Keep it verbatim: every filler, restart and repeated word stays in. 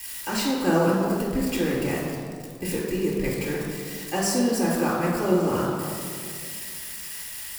I shall go and look at the picture again, if it be a picture, as soon as I've got my clothes on.